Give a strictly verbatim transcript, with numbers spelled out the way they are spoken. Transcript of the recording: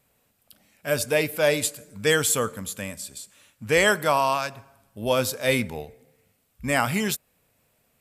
as they faced their circumstances. Their God was able. Now, here's